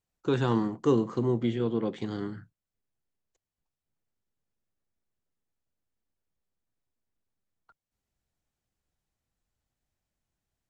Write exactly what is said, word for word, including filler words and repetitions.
各项各个科目必须要做到平衡。